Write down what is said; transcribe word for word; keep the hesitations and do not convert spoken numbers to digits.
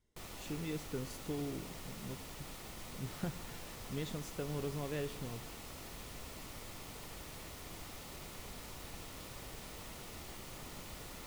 Czym jest ten stół? No, miesiąc temu rozmawialiśmy o...